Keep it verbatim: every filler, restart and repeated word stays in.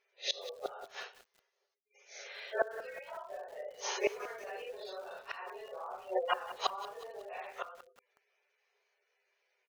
show love. So as a result of this, more studies have shown that patting the dog can have a positive effect on